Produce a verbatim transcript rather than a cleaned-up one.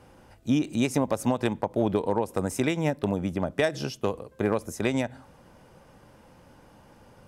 И если мы посмотрим по поводу роста населения, то мы видим опять же, что прирост населения